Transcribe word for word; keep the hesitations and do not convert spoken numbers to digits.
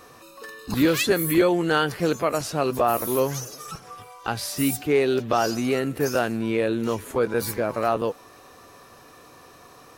Dios envió un ángel para salvarlo, así que el valiente Daniel no fue desgarrado.